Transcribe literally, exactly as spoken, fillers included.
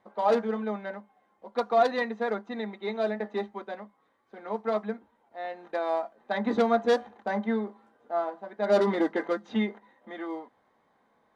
Call దూరంలో ఉన్నాను, ఒక్క కాల్ చేయండి సార్, వచ్చి నేను మీకు ఏం కావాలంటే చేసిపోతాను. So no problem. And thank you so much sir. Thank you Savitha గారు, మీరు ఇక్కడికి వచ్చి మీరు